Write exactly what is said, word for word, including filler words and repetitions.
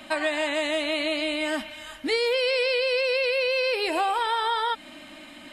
carry me home.